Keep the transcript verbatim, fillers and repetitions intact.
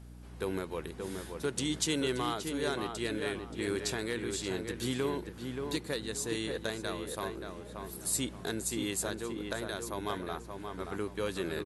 Don't me body. So D J Nima, Suyana, D N L, Changel Lucian, the Bilo, Pica, you say, Dinda sound, C and C is a Dinda Somamla, a blue Piogene,